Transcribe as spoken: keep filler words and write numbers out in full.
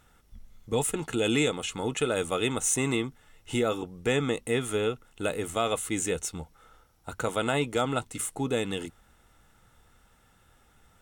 באופן כללי, המשמעות של האיברים הסיניים היא הרבה מעבר לאיבר הפיזי עצמו. הכוונה היא גם לתפקוד האנרגטי.